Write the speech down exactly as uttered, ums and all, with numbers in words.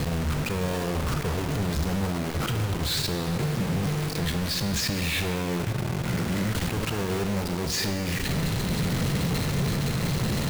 to dohodnout s domů. Prostě, takže myslím si, že toto je jedna z věcí,